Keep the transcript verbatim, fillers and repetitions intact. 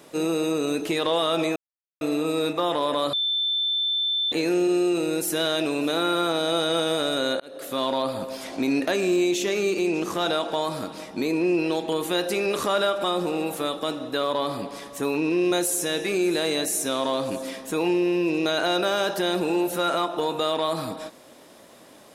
كرام بررة الإنسان ما أكفره من أي شيء خلقه من نطفة خلقه فقدره ثم السبيل يسره ثم أماته فأقبره